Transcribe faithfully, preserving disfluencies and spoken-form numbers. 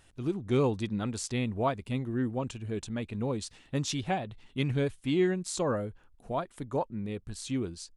The little girl didn't understand why the kangaroo wanted her to make a noise, and she had, in her fear and sorrow, quite forgotten their pursuers.